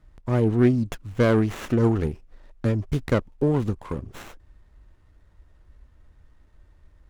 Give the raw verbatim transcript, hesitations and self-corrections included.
I read very slowly and pick up all the crumbs.